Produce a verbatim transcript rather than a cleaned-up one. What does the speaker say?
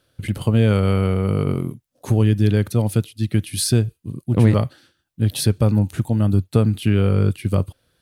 depuis le premier euh, courrier des lecteurs, en fait, tu dis que tu sais où tu oui. vas, mais que tu sais pas non plus combien de tomes tu, euh, tu vas prendre.